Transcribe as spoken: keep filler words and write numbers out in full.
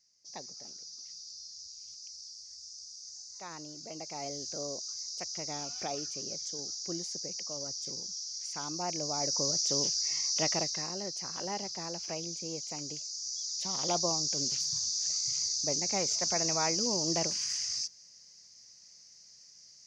తగ్గుతుంది. కానీ బెండకాయలతో చక్కగా ఫ్రై చేయొచ్చు, పులుసు పెట్టుకోవచ్చు, సాంబార్లు వాడుకోవచ్చు, రకరకాల చాలా రకాల ఫ్రైలు చేయొచ్చండి. చాలా బాగుంటుంది. బెండకాయ ఇష్టపడని వాళ్ళు ఉండరు.